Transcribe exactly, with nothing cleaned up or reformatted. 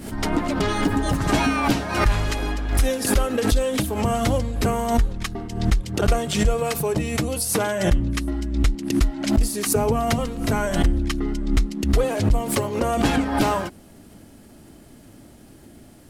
Things done the change for my hometown. I thank you over for the good sign. This is our own time. Where I come from now, town.